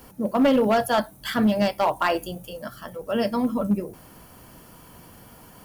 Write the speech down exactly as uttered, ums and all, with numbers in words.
หนูก็ไม่รู้ว่าจะทำยังไงต่อไปจริงๆอะค่ะหนูก็เลยต้องทนอยู่